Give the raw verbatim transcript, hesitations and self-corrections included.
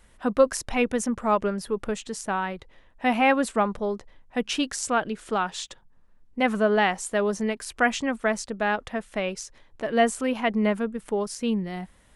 Her books, papers, and problems were pushed aside. Her hair was rumpled, her cheeks slightly flushed. Nevertheless, there was an expression of rest about her face that Leslie had never before seen there.